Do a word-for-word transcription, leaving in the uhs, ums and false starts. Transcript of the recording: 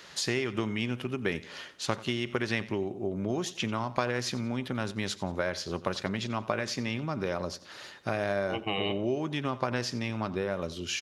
sei, eu domino, tudo bem. Só que, por exemplo, o Must não aparece muito nas minhas conversas, ou praticamente não aparece em nenhuma delas. É, uhum. O Wold não aparece em nenhuma delas, o